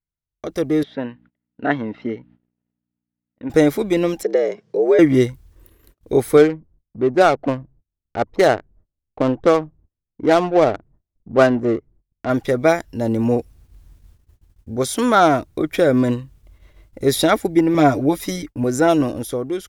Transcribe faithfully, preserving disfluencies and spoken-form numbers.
ɔtɔ do esuon n'ahemfie. Mpanyinfo binom te dɛ Owo Awie, Ofor, Beduako, Apia, Kontɔ, Yamboa, Bɔndze, Ampiaba na Nimo. Bosom a otwaa mu no, esuafo binom a wofi Mozano Nsɔwdo